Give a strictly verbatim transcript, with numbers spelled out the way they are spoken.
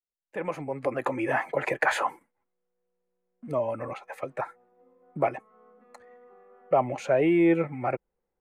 Tenemos un montón de comida, en cualquier caso. No, no nos hace falta. Vale. Vamos a ir...